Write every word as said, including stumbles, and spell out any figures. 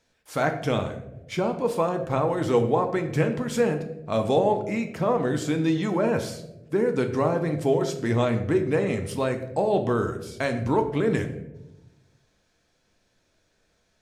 Fact time. Shopify powers a whopping ten percent of all e-commerce in the U S They're the driving force behind big names like Allbirds and Brooklinen.